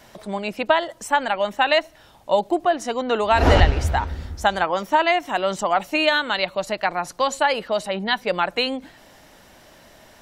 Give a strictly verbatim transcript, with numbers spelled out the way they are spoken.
municipal, Sandra González ocupa el segundo lugar de la lista. Sandra González, Alonso García, María José Carrascosa y José Ignacio Martín